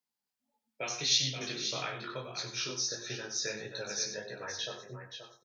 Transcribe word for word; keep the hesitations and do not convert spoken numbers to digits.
Was geschieht mit den Übereinkommen zum Schutz der finanziellen Interessen der Gemeinschaften?